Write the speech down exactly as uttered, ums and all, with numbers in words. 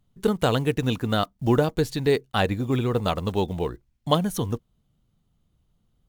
ചിത്രം തളം കെട്ടി നിൽക്കുന്ന ബുഡാപെസ്റ്റിന്റെ അരികുകളിലൂടെ നടന്നുപോകുമ്പോൾ മനസ്സൊന്ന്